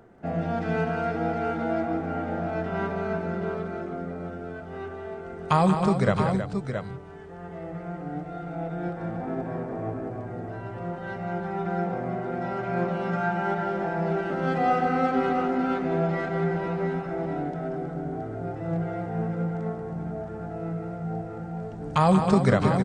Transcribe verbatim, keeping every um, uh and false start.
Autogramma. Autogramma. Autogramma.